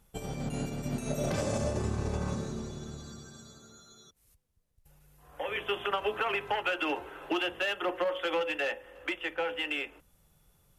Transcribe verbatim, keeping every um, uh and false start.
Ovi što su nam ukrali pobedu u decembru prošle godine, bit će kažnjeni